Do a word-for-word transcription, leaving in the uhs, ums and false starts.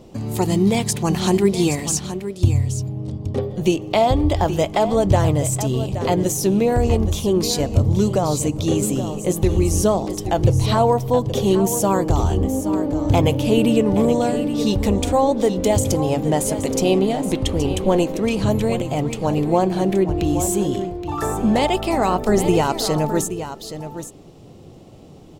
For the next one hundred years. The end of the Ebla dynasty and the Sumerian kingship of Lugal-Zagizi is the result of the powerful King Sargon. An Akkadian ruler, he controlled the destiny of Mesopotamia between twenty-three hundred and twenty-one hundred B C. Medicare offers the option of